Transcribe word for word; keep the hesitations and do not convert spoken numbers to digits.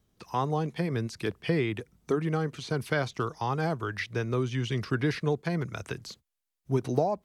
Online payments get paid thirty-nine percent faster on average than those using traditional payment methods. With law